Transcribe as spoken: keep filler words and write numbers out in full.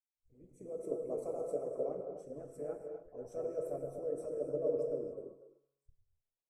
Iritzi batzuk plazaratzerakoan, sinatzea ausardia zantzua izaten dela uste dut.